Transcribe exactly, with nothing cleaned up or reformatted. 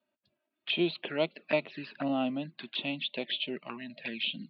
Choose correct axis alignment to change texture orientation.